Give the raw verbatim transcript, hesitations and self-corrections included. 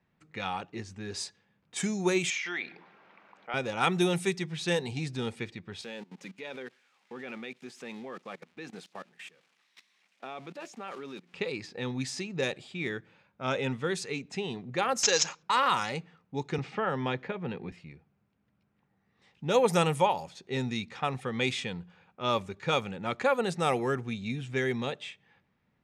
got is this two-way street, right? That I'm doing fifty percent and he's doing fifty percent. And together, we're going to make this thing work like a business partnership. Uh, but that's not really the case. And we see that here uh, in verse eighteen. God says, I will confirm my covenant with you. Noah's not involved in the confirmation of the covenant. Now, covenant is not a word we use very much.